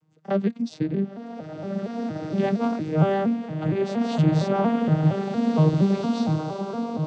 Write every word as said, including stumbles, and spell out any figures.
City. Yeah, I am. I guess it's just uh,